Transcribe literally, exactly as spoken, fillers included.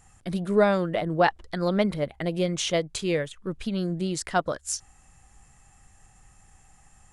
And he groaned and wept and lamented and again shed tears, repeating these couplets.